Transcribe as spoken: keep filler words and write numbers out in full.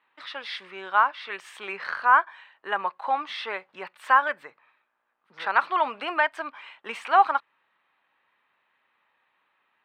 של שבירה, של סליחה למקום שיצר את זה. כשאנחנו לומדים בעצם לסלוח, אנחנו...